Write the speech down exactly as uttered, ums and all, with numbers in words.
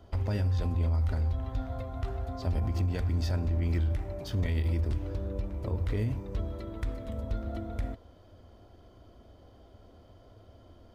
apa yang sedang dia makan, sampai bikin dia pingsan di pinggir sungai gitu. Oke.